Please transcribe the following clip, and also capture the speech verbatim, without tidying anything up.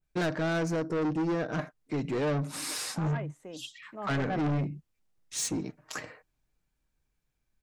en la casa todo el día, ah, que llueva. Ay, sí. No, Bueno, terrible. y sí.